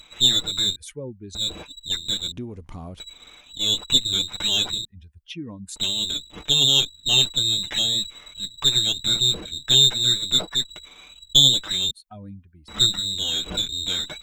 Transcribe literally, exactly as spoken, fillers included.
You can do the swell business, you can do it apart, you put it apart into the Chiron star, the Martin and Kay, the critical business, and going to the district, all accounts owing to be stricken by a certain date.